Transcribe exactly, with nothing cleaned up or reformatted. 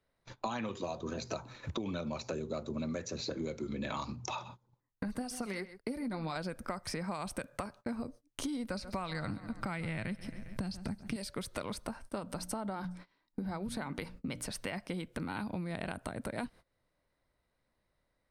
ainutlaatuisesta tunnelmasta, joka tuommoinen metsässä yöpyminen antaa. No, tässä oli erinomaiset kaksi haastetta. Kiitos paljon Kai-Erik tästä keskustelusta. Toivottavasti saadaan yhä useampi metsästäjä kehittämään omia erätaitojaan.